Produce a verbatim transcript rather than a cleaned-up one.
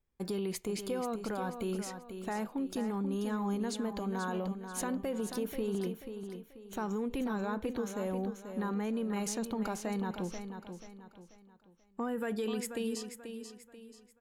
Ευαγγελιστής και ο ακροατής θα έχουν κοινωνία ο ένας με τον άλλον, σαν παιδικοί φίλοι. Θα δουν την αγάπη του Θεού να μένει μέσα στον καθένα τους. Ο Ευαγγελιστής